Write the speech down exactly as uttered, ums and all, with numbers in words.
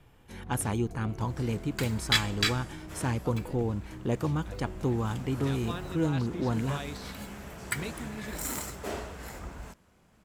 อาศัยอยู่ตามท้องทะเลที่เป็นทรายหรือว่าทรายปนโคลนและก็มักจับตัวได้ด้วยเครื่องมืออวนลาก